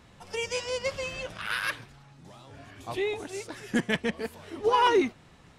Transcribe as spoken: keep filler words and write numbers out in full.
Of course. Why?